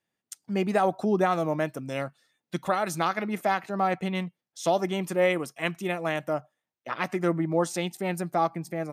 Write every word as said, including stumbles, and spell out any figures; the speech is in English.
maybe that will cool down the momentum there. The crowd is not going to be a factor, in my opinion. Saw the game today. It was empty in Atlanta. I think there will be more Saints fans than Falcons fans.